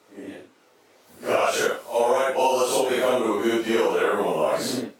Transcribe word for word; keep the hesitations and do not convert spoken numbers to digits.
Gotcha. All right. Well, let's hope they come to a good deal that everyone likes.